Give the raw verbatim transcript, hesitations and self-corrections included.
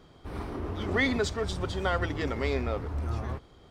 You reading the scriptures, but you're not really getting the meaning of it. Uh-huh.